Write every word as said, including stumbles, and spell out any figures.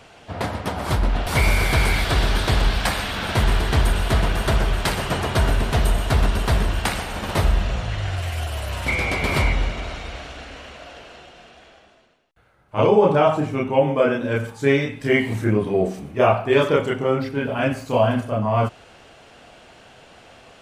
Hallo und herzlich willkommen bei den F C Thekenphilosophen. Ja, der erste F C Köln spielt eins zu eins beim H F